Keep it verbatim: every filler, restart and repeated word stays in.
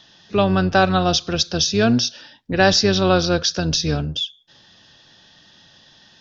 Complementar-ne les prestacions gràcies a les extensions.